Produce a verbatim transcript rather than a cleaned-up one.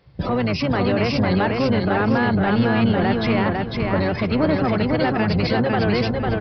Jóvenes y mayores en el marco del programa Balio en Loratzea, con el objetivo de favorecer la transmisión de valores